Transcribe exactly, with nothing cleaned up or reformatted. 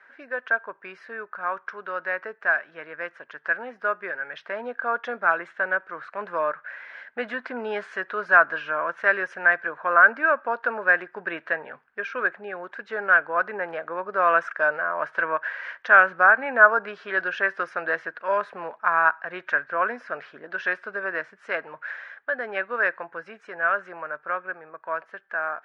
Mnogi ga čak opisuju kao čudo od deteta, jer je već sa četrnaest dobio nameštenje kao čembalista na pruskom dvoru. Međutim, nije se tu zadržao. Odselio se najpre u Holandiju, a potom u Veliku Britaniju. Još uvek nije utvrđena godina njegovog dolaska na ostrvo. Charles Barney navodi hiljadu šeststo osamdeset osmu, a Richard Rawlinson hiljadu šeststo devedeset sedmu. Mada njegove kompozicije nalazimo na programima koncerta